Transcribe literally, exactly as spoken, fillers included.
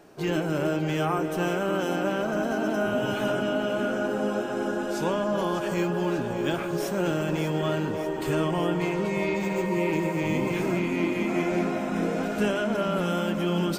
صاحب الإحسان والكرم